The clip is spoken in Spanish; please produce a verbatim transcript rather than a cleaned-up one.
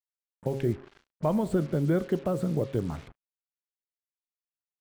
Ok, vamos a entender qué pasa en Guatemala.